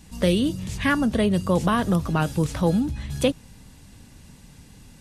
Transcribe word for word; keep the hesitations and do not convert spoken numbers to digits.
ទីហាមន្ត្រីនគរបាលដកក្បាលពោះធំចេញ